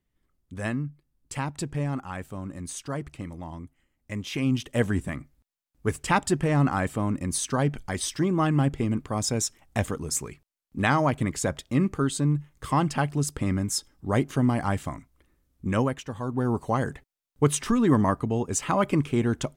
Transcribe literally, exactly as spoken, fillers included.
Then, Tap to Pay on iPhone and Stripe came along and changed everything. With Tap to Pay on iPhone and Stripe, I streamlined my payment process effortlessly. Now I can accept in-person, contactless payments right from my iPhone. No extra hardware required. What's truly remarkable is how I can cater to